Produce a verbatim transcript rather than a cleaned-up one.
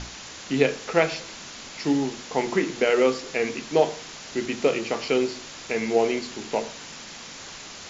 He had crashed through concrete barriers and ignored repeated instructions and warnings to stop.